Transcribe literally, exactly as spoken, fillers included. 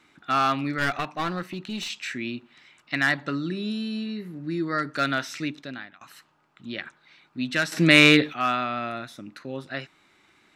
Um, we were up on Rafiki's tree, and I believe we were gonna sleep the night off. Yeah, we just made uh some tools. I